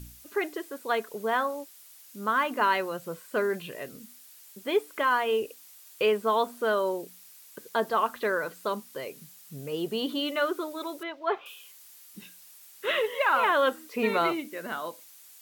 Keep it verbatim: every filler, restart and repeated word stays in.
Prentiss is like, well, my guy was a surgeon. This guy is also a doctor of something. Maybe he knows a little bit what... yeah, yeah, let's team maybe up. Maybe he can help.